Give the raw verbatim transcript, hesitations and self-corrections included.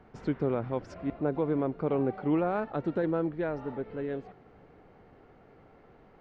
Strój to lachowski. Na głowie mam koronę króla, a tutaj mam gwiazdę betlejemską.